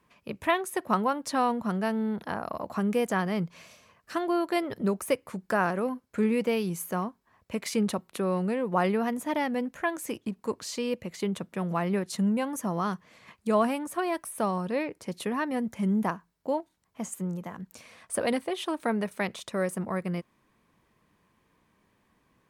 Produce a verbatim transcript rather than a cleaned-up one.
이 프랑스 관광청 관광 어, 관계자는 한국은 녹색 국가로 분류돼 있어 백신 접종을 완료한 사람은 프랑스 입국 시 백신 접종 완료 증명서와 여행 서약서를 제출하면 된다고 했습니다. So an official from the French tourism organization